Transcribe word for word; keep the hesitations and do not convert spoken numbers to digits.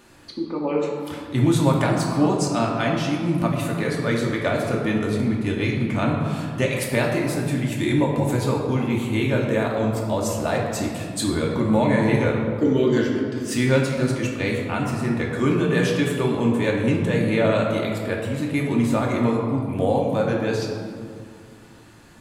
Gut geholfen. Ich muss noch mal ganz kurz äh, einschieben, habe ich vergessen, weil ich so begeistert bin, dass ich mit dir reden kann. Der Experte ist natürlich wie immer Professor Ulrich Heger, der uns aus Leipzig zuhört. Guten Morgen, Herr Heger. Guten Morgen, Herr Schmidt. Sie hören sich das Gespräch an. Sie sind der Gründer der Stiftung und werden hinterher die Expertise geben. Und ich sage immer guten Morgen, weil wir das